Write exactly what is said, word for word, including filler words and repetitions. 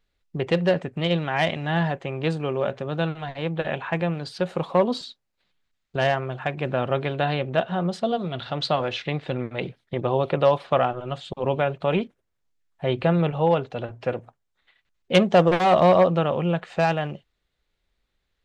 بتبدأ تتنقل معاه إنها هتنجز له الوقت، بدل ما هيبدأ الحاجة من الصفر خالص. لا يا عم الحاج، ده الراجل ده هيبدأها مثلا من خمسة وعشرين في المية، يبقى هو كده وفر على نفسه ربع الطريق، هيكمل هو التلات أرباع. امتى بقى اه اقدر اقول لك فعلا